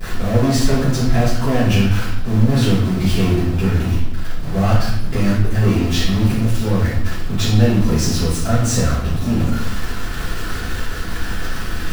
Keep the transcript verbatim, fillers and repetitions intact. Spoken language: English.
All these seconds of past grandeur were miserably decayed and dirty. Rot, damp, and age had weakened the flooring, which in many places was unsound and clean.